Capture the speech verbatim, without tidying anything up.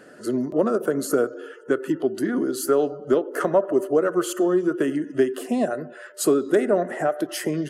And one of the things that, that people do is they'll they'll come up with whatever story that they they can so that they don't have to change